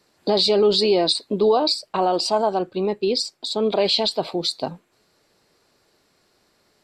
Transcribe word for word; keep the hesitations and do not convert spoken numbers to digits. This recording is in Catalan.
Les gelosies, dues, a l'alçada del primer pis, són reixes de fusta.